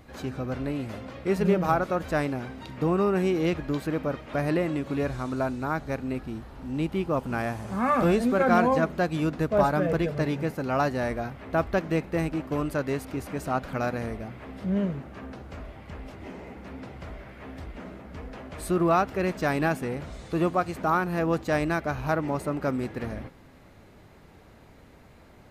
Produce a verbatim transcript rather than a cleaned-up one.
अच्छी खबर नहीं है। इसलिए भारत और चाइना दोनों ने ही एक दूसरे पर पहले न्यूक्लियर हमला ना करने की नीति को अपनाया है। तो इस प्रकार जब तक युद्ध पारंपरिक तरीके से लड़ा जाएगा तब तक देखते हैं कि कौन सा देश किसके साथ खड़ा रहेगा। शुरुआत करें चाइना से, तो जो पाकिस्तान है वो चाइना का हर मौसम का मित्र है।